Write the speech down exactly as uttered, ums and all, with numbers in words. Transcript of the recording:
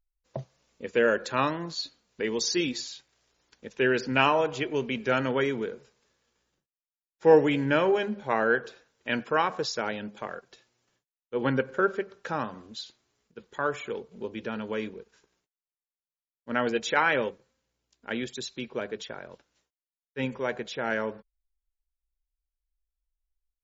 If there are tongues, they will cease. If there is knowledge, it will be done away with. For we know in part and prophesy in part. But when the perfect comes, the partial will be done away with. When I was a child, I used to speak like a child, think like a child,